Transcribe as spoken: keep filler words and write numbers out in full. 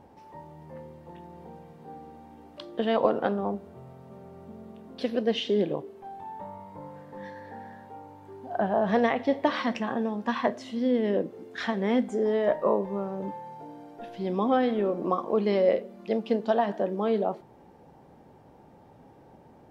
جاي اقول انه كيف بدي اشيله. هلا اكيد تحت لانه تحت في خنادق وفي مي ومعقوله يمكن طلعت المي